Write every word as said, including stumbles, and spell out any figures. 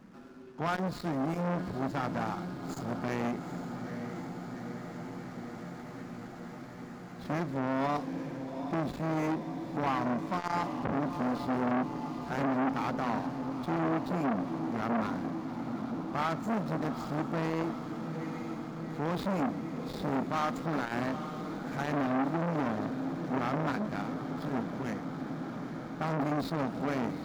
观世音菩萨的慈悲。学佛必须广发菩提心，才能达到究竟圆满。把自己的慈悲、佛性启发出来，才能拥有圆满的智慧。当今社会